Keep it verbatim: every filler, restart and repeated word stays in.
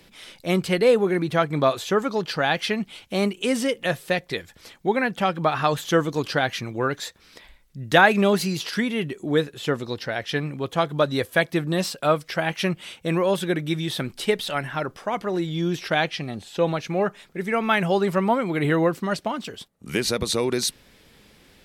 And today we're going to be talking about cervical traction and is it effective? We're going to talk about how cervical traction works, diagnoses treated with cervical traction. We'll talk about the effectiveness of traction, and we're also going to give you some tips on how to properly use traction and so much more. But if you don't mind holding for a moment, we're going to hear a word from our sponsors. This episode is